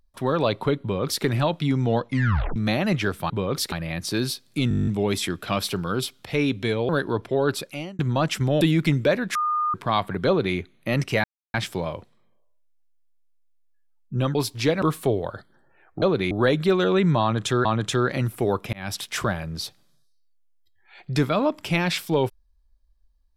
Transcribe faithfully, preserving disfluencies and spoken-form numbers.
Software like QuickBooks can help you more manage your books, finances, invoice your customers, pay bills, generate reports, and much more, so you can better track your profitability and cash flow. Number four. Regularly monitor, monitor and forecast trends. Develop cash flow